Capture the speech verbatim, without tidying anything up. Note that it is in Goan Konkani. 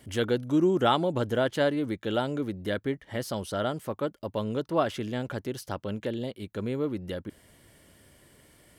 जगद्गुरू रामभद्राचार्य विकलांग विद्यापीठ हें संवसारांत फकत अपंगत्व आशिल्ल्यां खातीर स्थापन केल्लें एकमेव विद्यापीठ.